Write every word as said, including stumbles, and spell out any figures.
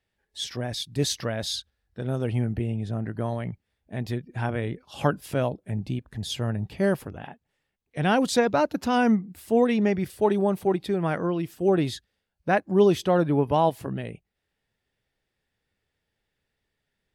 stress, distress that another human being is undergoing, and to have a heartfelt and deep concern and care for that. And I would say about the time forty, maybe forty-one, forty-two, in my early forties, that really started to evolve for me.